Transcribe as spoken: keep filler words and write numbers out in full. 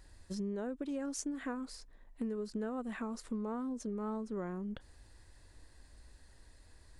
There's nobody else in the house, and there was no other house for miles and miles around.